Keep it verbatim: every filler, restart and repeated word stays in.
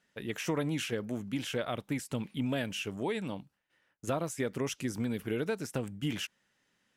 Якщо раніше я був більше артистом і менше воїном, зараз я трошки змінив пріоритети, став більш